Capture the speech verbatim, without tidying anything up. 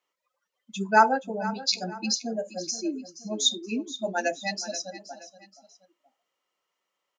Jugava com a migcampista defensiu, molt sovint com a defensa central.